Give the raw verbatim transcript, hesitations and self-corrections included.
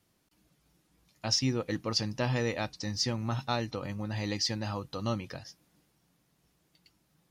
Ha sido el porcentaje de abstención más alto en unas elecciones autonómicas.